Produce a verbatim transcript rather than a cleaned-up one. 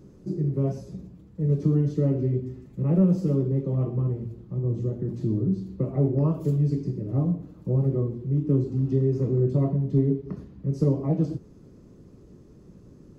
invest in a touring strategy, and I don't necessarily make a lot of money on those record tours, but I want the music to get out. I want to go meet those D Js that we were talking to, and so I just